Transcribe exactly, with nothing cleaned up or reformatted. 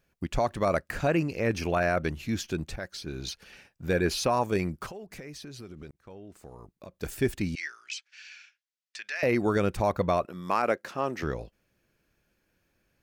We talked about a cutting-edge lab in Houston, Texas, that is solving cold cases that have been cold for up to fifty years. Today, we're going to talk about mitochondrial